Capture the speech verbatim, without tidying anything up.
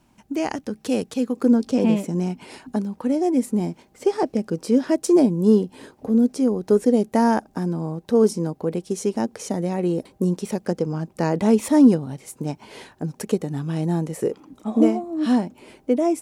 であと慶慶国の慶ですよね、あのこれがですねせんはっぴゃくじゅうはちねんにこの地を訪れたあの当時のこう歴史学者であり人気作家でもあった頼山陽がですねあのつけた名前なんです。で、はい、で頼